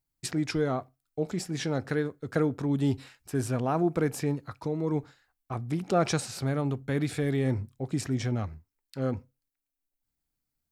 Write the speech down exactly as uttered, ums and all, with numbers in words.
okysličuje a okysličená krv, krv prúdi cez ľavú predsieň a komoru a vytláča sa smerom do periférie okysličená.